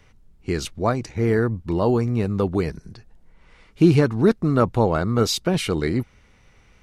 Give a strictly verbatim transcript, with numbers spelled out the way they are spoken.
his white hair blowing in the wind. He had written a poem especially